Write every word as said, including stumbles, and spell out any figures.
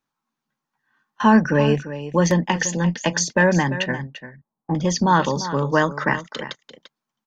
Hargrave was an excellent experimenter, and his models were well crafted.